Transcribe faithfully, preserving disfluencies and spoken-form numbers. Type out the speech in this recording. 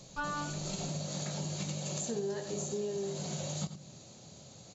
Цена измены.